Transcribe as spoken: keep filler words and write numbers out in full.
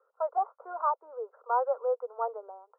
For just two happy weeks, Margaret lived in Wonderland.